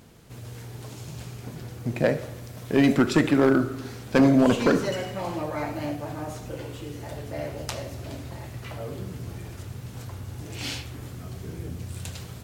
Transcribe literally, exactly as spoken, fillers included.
Okay. Any particular thing we want to pray? She's in a coma right now at the hospital. She's had a bad attack.